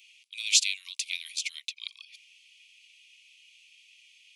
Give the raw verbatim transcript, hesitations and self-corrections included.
Another standard altogether has directed my life.